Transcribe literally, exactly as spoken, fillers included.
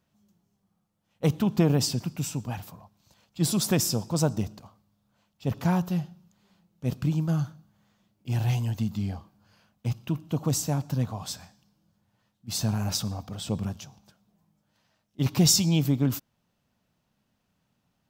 E tutto il resto è tutto superfluo. Gesù stesso cosa ha detto? Cercate per prima il regno di Dio e tutte queste altre cose vi saranno sopraggiunte. Il che significa il